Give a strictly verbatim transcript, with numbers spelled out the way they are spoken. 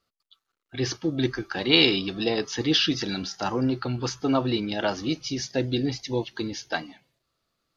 Республика Корея является решительным сторонником восстановления развития и стабильности в Афганистане.